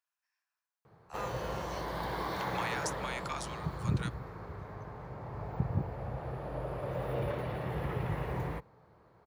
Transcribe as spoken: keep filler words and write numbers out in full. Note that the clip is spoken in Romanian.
Mai e, asta, mai e cazul, vă întreb.